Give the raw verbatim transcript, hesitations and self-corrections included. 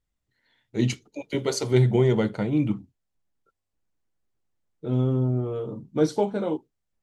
Aí, tipo, com o tempo essa vergonha vai caindo. Ah, mas qual que era o...